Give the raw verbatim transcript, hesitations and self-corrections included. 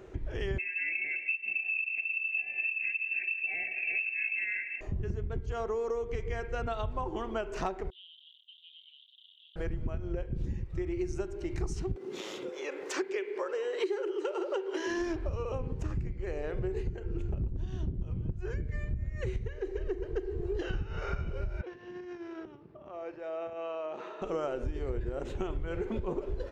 जैसे बच्चा रो रो के कहता है ना, अम्मा हुण मैं थक, मेरी मन ले तेरी इज्जत की कसम, ये थके पड़े अल्लाह, हम थक गए मेरे अल्लाह, हम थक गए। आजा, राजी हो जा मेरे